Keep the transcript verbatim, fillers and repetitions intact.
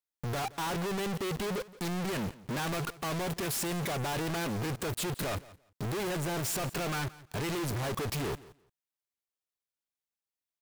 The argumentative Indian नामक अमर्त्य सेनका बारेमा वृत्तचित्र दुई हजार सत्रमा रिलिज भएको थियो।